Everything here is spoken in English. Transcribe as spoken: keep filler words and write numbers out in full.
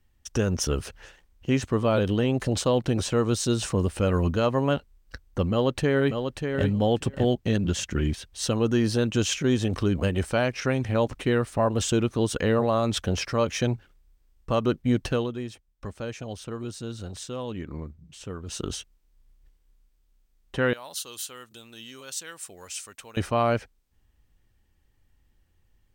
extensive. He's provided lean consulting services for the federal government, the military, military, and multiple industries. Some of these industries include manufacturing, healthcare, pharmaceuticals, airlines, construction, public utilities, professional services, and cellular services. Terry also served in the U S Air Force for twenty-five